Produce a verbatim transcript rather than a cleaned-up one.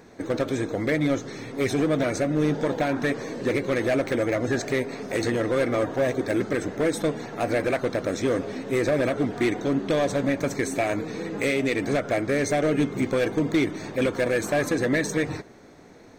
Contratos y convenios, eso es una avanza muy importante, ya que con ella lo que logramos es que el señor gobernador pueda ejecutar el presupuesto a través de la contratación y de esa manera cumplir con todas esas metas que están eh, inherentes al plan de desarrollo y poder cumplir en lo que resta de este semestre.